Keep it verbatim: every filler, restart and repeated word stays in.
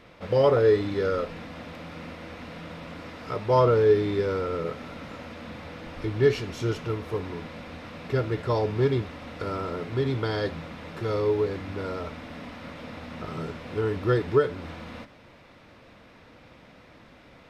I bought a uh, I bought a uh, ignition system from a company called Mini uh, Minimag Co. and uh, uh, they're in Great Britain.